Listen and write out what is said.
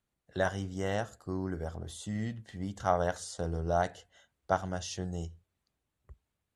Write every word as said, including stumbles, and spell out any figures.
La rivière coule vers le sud puis traverse le lac Parmachenee.